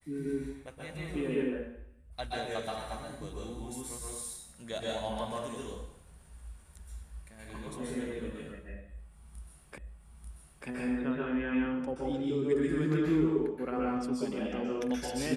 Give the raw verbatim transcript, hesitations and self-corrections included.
Makanya tuh ada kata-kata bagus terus nggak mau apa gitu loh. Kayak gitu kayak misalnya yang opini gitu gitu kurang langsung kan ya, atau maksudnya